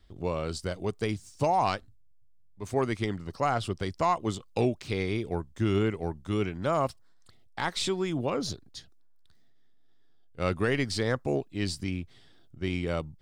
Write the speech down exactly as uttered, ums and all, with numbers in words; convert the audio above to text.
was that what they thought before they came to the class, what they thought was okay or good or good enough actually wasn't. A great example is the the uh,